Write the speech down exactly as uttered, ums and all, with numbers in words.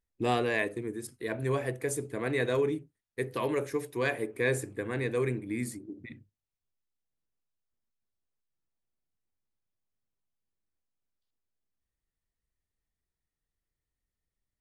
لا لا يعتمد اسم يا ابني، واحد كسب ثمانية دوري. انت عمرك شفت واحد كاسب ثمانية دوري انجليزي؟